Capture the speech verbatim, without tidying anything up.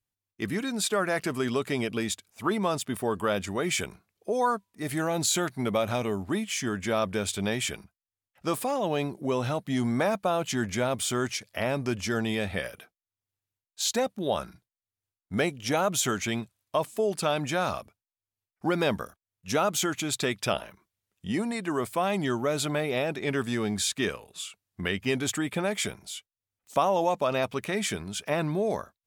If you didn't start actively looking at least three months before graduation, or if you're uncertain about how to reach your job destination, the following will help you map out your job search and the journey ahead. Step one. Make job searching a full-time job. Remember, job searches take time. You need to refine your resume and interviewing skills, make industry connections, follow up on applications, and more